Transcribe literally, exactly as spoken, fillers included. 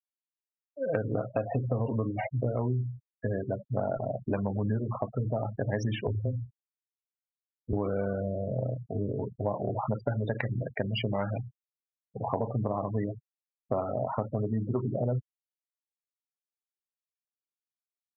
آه، لا الحتة برضه اللي بحبها أوي، آه، لما لما منير الخطيب بقى كان عايز يشوفها، و... و... و- وأحمد فهمي ده كان كان ماشي معاها وخبطهم بالعربية، فحتى لما بيضرب بالقلم.